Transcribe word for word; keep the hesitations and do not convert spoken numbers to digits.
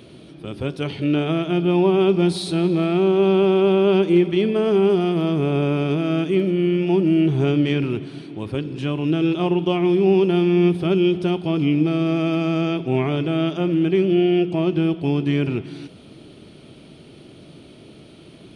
ففتحنا أبواب السماء بماء منهمر وفجرنا الأرض عيونا فالتقى الماء على أمر قد قدر